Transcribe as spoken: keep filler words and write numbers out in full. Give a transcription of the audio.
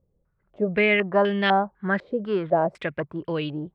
ꯖꯨꯕꯦꯔ ꯒꯜꯅ ꯃꯁꯤꯒꯤ ꯔꯥꯁꯇ꯭ꯔꯄꯇꯤ ꯑꯣꯏꯔꯤ꯫